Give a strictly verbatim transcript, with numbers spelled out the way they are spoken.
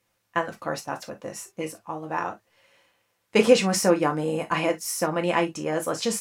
And of course, that's what this is all about. Vacation was so yummy. I had so many ideas. Let's just